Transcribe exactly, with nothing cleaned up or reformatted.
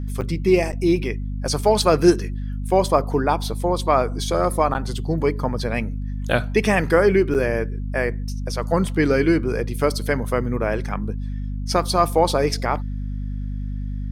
Fordi det er ikke, altså forsvaret ved det. Forsvaret kollapser, forsvaret sørger for, at Antetokounmpo ikke kommer til ringen. Ja. Det kan han gøre i løbet af, af altså grundspillet i løbet af de første femogfyrre minutter af alle kampe. Så, så er forsvaret ikke skarpt.